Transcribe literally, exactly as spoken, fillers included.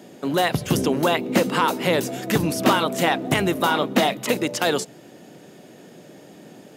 Laps, twist and whack, hip-hop heads, give them spinal tap, and they vinyl back, take their titles.